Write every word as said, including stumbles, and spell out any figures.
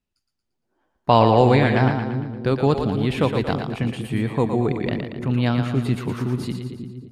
保罗·维尔纳，德国统一社会党政治局候补委员、中央书记处书记。